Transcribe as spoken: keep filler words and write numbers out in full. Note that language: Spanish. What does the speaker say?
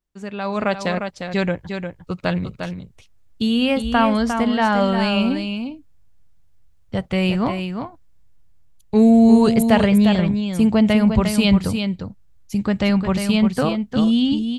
Ser la borracha, la borracha lloró, lloró, totalmente, totalmente. Y estamos, y estamos del lado, del lado de, de, ya te digo, ya te digo. Uh, uh está reñido, está reñido. cincuenta y uno por ciento, cincuenta y uno por ciento, y